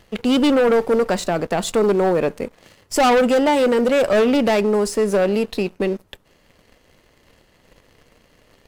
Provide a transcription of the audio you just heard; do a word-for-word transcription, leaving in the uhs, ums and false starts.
TV ನೋಡೋಕ್ಕೂ ಕಷ್ಟ ಆಗುತ್ತೆ, ಅಷ್ಟೊಂದು ನೋವು ಇರುತ್ತೆ. ಸೊ ಅವ್ರಿಗೆಲ್ಲ ಏನಂದ್ರೆ ಅರ್ಲಿ ಡಯಾಗ್ನೋಸಿಸ್, ಅರ್ಲಿ ಟ್ರೀಟ್ಮೆಂಟ್